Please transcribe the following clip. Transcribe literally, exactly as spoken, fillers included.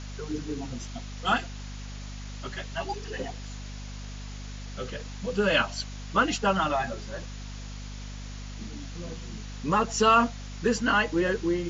that we really want to know, right? Okay, now what do they ask? Okay, what do they ask? Manishtana alayna zeh. Matzah, this night we we